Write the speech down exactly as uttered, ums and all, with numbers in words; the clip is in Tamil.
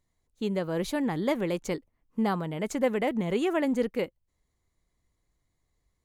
இந்த வருஷம் நல்ல விளைச்சல். நாம நினைச்சத விட நிறைய விளைஞ்சிருக்கு.